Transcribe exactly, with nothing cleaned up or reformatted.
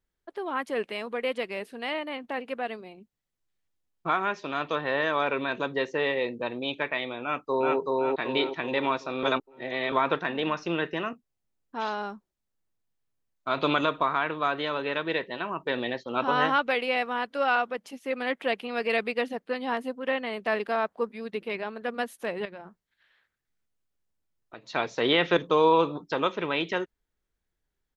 तो वहां चलते हैं, वो बढ़िया जगह है, सुना है नैनीताल के बारे में। हाँ हाँ, सुना तो है। और मतलब जैसे गर्मी का टाइम है ना, ना तो तो ठंडी ठंडे मौसम में ए, वहाँ तो ठंडी मौसम रहती है ना। हाँ हाँ, तो मतलब पहाड़ वादियाँ वगैरह भी रहते हैं ना वहाँ पे, मैंने सुना तो हाँ है। हाँ, बढ़िया है वहाँ तो। आप अच्छे से मतलब ट्रैकिंग वगैरह भी कर सकते हो, जहाँ से पूरा नैनीताल का आपको व्यू दिखेगा, मतलब मस्त है जगह। अच्छा, सही है फिर तो। चलो फिर वहीं चल।